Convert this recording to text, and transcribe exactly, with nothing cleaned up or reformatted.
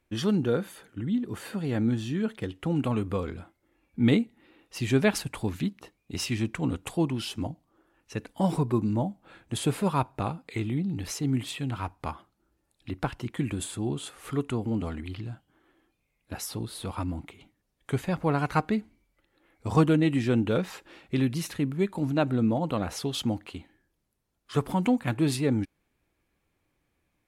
Jaune d'œuf, l'huile au fur et à mesure qu'elle tombe dans le bol. Mais, si je verse trop vite et si je tourne trop doucement, cet enrobement ne se fera pas et l'huile ne s'émulsionnera pas. Les particules de sauce flotteront dans l'huile. La sauce sera manquée. Que faire pour la rattraper ? Redonner du jaune d'œuf et le distribuer convenablement dans la sauce manquée. Je prends donc un deuxième